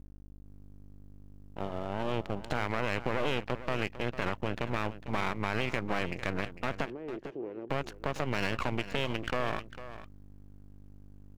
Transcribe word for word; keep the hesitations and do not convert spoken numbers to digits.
อ๋อผมถามมาหลายคนแล้วเออตอนเด็กแต่ละคนก็มามามาเล่นกันไวเหมือนกันนะเพราะเพราะเพราะสมัยนั้นคอมพิวเตอร์มันก็